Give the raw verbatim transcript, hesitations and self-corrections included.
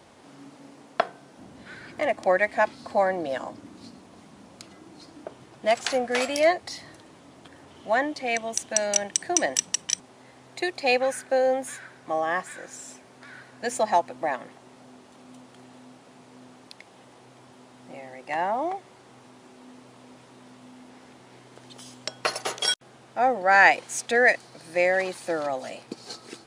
and a quarter cup cornmeal. Next ingredient, one tablespoon cumin, two tablespoons molasses. This will help it brown. There we go. Alright, stir it very thoroughly.